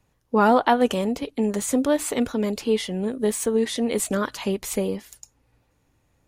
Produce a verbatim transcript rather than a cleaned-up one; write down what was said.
While elegant, in the simplest implementation this solution is not type safe.